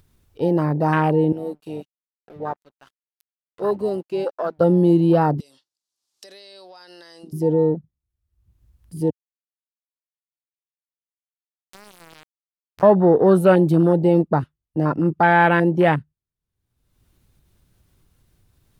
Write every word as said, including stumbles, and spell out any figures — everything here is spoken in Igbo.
ị na-agagharị n'oge mwapụta. Ogo nke ọdọ mmiri a dị three one nine zero zero. Ọ bụ ụzọ njem dị mkpa na mpaghara ndị a.